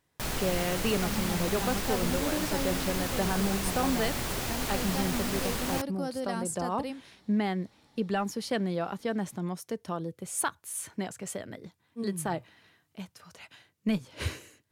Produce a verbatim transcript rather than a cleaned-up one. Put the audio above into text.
Det är något som jag har jobbat på under året, så att jag känner att det här motståndet är kanske inte ett lika starkt motstånd idag. Men ibland så känner jag att jag nästan måste ta lite sats när jag ska säga nej. Mm. Lite så här, ett, två, tre, nej.